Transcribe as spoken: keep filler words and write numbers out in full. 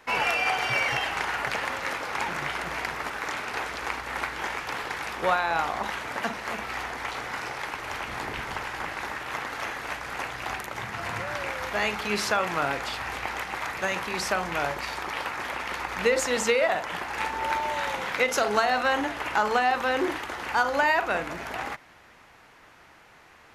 Wow. Thank you so much. Thank you so much. This is it. It's eleven, eleven, eleven.